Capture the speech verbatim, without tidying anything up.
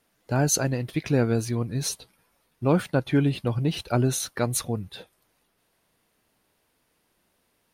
Da es eine Entwicklerversion ist, läuft natürlich noch nicht alles ganz rund.